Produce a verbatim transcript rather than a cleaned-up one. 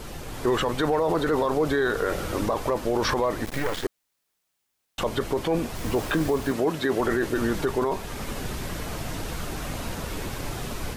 এবং সবচেয়ে বড় আমার যেটা গর্ব যে বাঁকুড়া পৌরসভার ইতিহাসে সবচেয়ে প্রথম দক্ষিণপন্থী ভোট, যে ভোটের বিরুদ্ধে কোনো